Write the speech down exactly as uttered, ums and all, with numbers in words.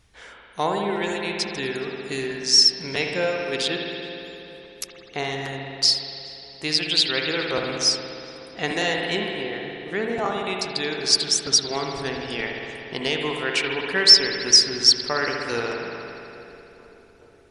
All you really need to do is make a widget, and these are just regular buttons, and then in here, really all you need to do is just this one thing here, enable virtual cursor. This is part of the